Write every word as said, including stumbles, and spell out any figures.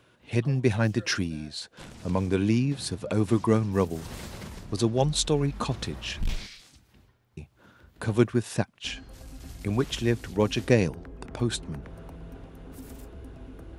Hidden behind the trees, among the leaves of overgrown rubble, was a one-story cottage covered with thatch, in which lived Roger Gale, the postman.